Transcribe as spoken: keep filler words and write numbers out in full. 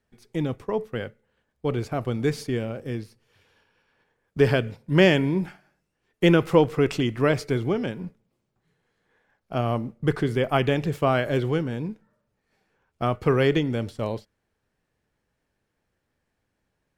it's inappropriate. What has happened this year is they had men inappropriately dressed as women um, because they identify as women, uh, parading themselves.